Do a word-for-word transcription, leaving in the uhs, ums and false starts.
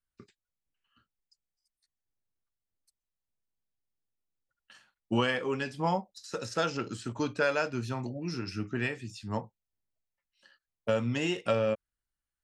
Ouais, honnêtement, ça, ça, je- ce quota-là de viande rouge, je connais effectivement. Euh, mais euh,